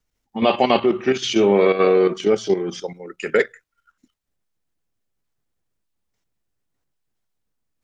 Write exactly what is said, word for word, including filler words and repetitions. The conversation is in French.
en apprendre un peu plus sur, euh, tu vois, sur, sur le Québec.